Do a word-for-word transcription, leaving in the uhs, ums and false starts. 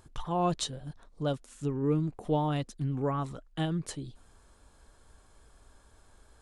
departure left the room quiet and rather empty.